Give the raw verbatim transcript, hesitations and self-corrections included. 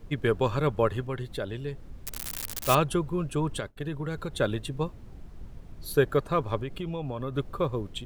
ଇ ବ୍ୟବହାର ବଢ଼ି ବଢ଼ି ଚାଲିଲେ ତା' ଯୋଗୁଁ ଯୋଉ ଚାକିରିଗୁଡ଼ାକ ଚାଲିଯିବ, ସେ କଥା ଭାବିକି ମୋ' ମନ ଦୁଃଖ ହଉଚି ।